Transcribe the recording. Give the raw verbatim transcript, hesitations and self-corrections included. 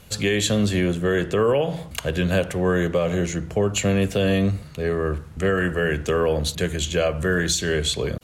Investigations, he was very thorough. I didn't have to worry about his reports or anything. They were very, very thorough and took his job very seriously.